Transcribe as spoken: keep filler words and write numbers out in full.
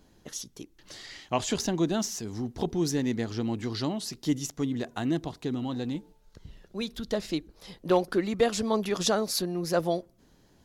Merci. Alors sur Saint-Gaudens, vous proposez un hébergement d'urgence qui est disponible à n'importe quel moment de l'année ? Oui, tout à fait. Donc l'hébergement d'urgence, nous avons